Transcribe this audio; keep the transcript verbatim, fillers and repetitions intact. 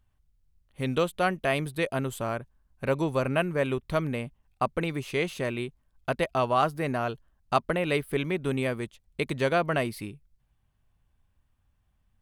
Hindustan Times ਦੇ ਅਨੁਸਾਰ, ਰਘੁਵਰਨਨ ਵੈਲੂਥਮ ਨੇ ਆਪਣੀ ਵਿਸ਼ੇਸ਼ ਸ਼ੈਲੀ ਅਤੇ ਆਵਾਜ਼ ਦੇ ਨਾਲ ਆਪਣੇ ਲਈ ਫਿਲਮੀ ਦੁਨੀਆ ਵਿੱਚ ਇੱਕ ਜਗ੍ਹਾ ਬਣਾਈ ਸੀ।